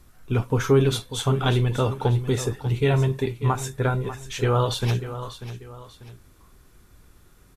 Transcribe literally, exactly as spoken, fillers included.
Los polluelos son alimentados con peces ligeramente más grandes llevados en el